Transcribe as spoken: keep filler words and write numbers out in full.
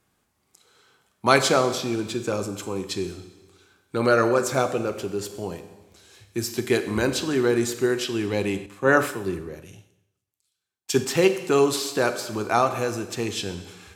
My challenge to you in two thousand twenty-two, no matter what's happened up to this point, is to get mentally ready, spiritually ready, prayerfully ready, to take those steps without hesitation